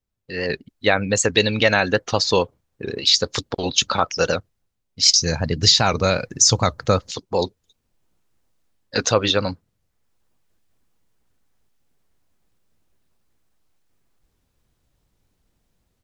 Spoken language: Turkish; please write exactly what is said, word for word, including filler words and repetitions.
E, yani mesela benim genelde taso, e, işte futbolcu kartları, işte hani dışarıda sokakta futbol. E tabii canım.